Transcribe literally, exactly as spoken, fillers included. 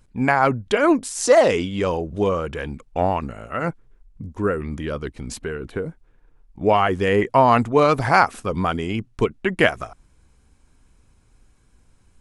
"Now don't say your word and honor," groaned the other conspirator. "Why, they aren't worth half the money put together."